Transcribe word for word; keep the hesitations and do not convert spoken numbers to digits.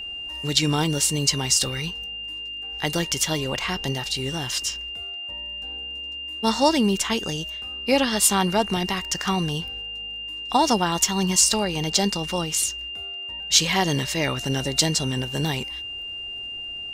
Would you mind listening to my story? I'd like to tell you what happened after you left. While holding me tightly, Yura-san rubbed my back to calm me, all the while telling his story in a gentle voice. She had an affair with another gentleman of the night.